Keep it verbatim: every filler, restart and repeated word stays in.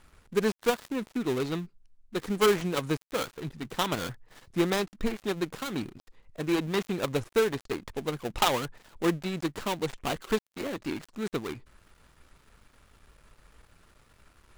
The destruction of feudalism, the conversion of the serf into the commoner, the emancipation of the communes, and the admission of the third estate to political power were deeds accomplished by Christianity exclusively.